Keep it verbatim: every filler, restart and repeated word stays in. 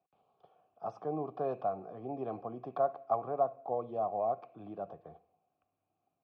Azken urteetan egin diren politikak aurrerakoiagoak lirateke.